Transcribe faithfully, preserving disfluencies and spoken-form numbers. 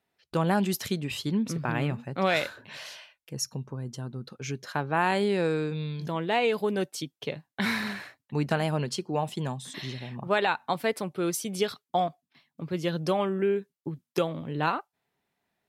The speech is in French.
Dans l'industrie du film, c'est mmh. pareil en fait. Ouais. Qu'est-ce qu'on pourrait dire d'autre ? Je travaille... Euh... Dans l'aéronautique. Oui, dans l'aéronautique ou en finance, je dirais moi. Voilà, en fait, on peut aussi dire « en ». On peut dire « dans le » ou « dans la ».